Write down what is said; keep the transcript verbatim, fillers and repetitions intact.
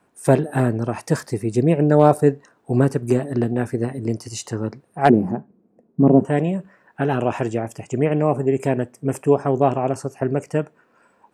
فالآن راح تختفي جميع النوافذ وما تبقى إلا النافذة اللي أنت تشتغل عليها. مرة ثانية الآن راح أرجع أفتح جميع النوافذ اللي كانت مفتوحة وظاهرة على سطح المكتب،